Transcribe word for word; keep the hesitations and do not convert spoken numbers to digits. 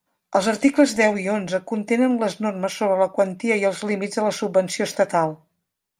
Els articles deu i onze contenen les normes sobre la quantia i els límits de la subvenció estatal.